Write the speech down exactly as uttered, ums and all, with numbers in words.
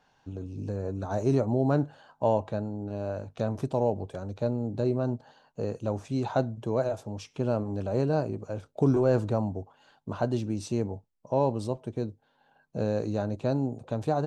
ال- العائلي عموما. اه كان آه، كان في ترابط، يعني كان دايما آه، لو في حد واقع في مشكلة من العيلة يبقى الكل واقف جنبه، محدش بيسيبه. اه بالظبط كده. آه، يعني كان كان في عادات